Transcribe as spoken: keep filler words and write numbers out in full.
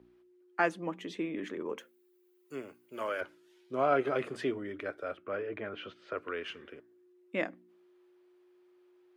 as much as he usually would. Mm, no, yeah. No, I, I can see where you'd get that, but again, it's just a separation thing. Yeah.